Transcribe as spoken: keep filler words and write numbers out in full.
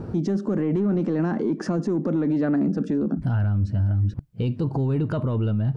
Teachers को ready होने के लिए ना एक साल से ऊपर लगी जाना है इन सब चीज़ों में। आराम से आराम से। एक तो कोविड का प्रॉब्लम है,